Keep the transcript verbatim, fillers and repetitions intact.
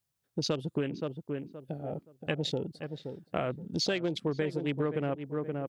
the subsequent subsequent uh, episodes. Episodes. Uh, the segments were basically broken up, broken up.